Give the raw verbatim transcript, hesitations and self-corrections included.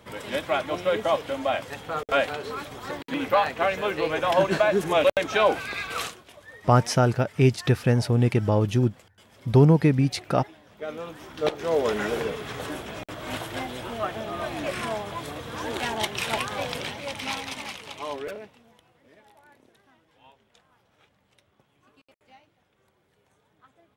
That's right, go straight across, come back. Hey, try, try to move a little bit, don't hold it back too much, let him show. पाँच साल का age difference होने के बावजूद दोनों के बीच का